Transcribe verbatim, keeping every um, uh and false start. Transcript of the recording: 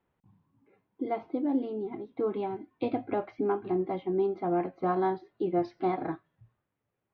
La seva línia editorial era pròxima a plantejaments abertzales i d'esquerra.